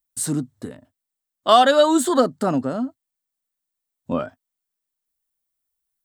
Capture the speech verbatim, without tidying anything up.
するって、あれは嘘だったのか？おい。